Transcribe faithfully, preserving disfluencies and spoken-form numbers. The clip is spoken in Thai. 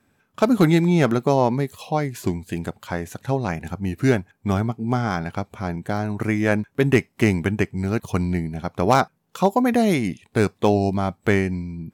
เขาเป็นคนเงียบๆแล้วก็ไม่ค่อยสุงสิงกับใครสักเท่าไหร่นะครับมีเพื่อนน้อยมากๆนะครับผ่านการเรียนเป็นเด็กเก่งเป็นเด็กเนิร์ดคนหนึ่งนะครับแต่ว่าเขาก็ไม่ได้เติบโตมาเป็น